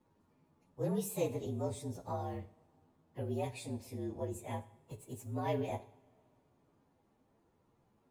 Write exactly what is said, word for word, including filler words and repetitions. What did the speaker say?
When we say that emotions are a reaction to what is out, it's, it's my reaction.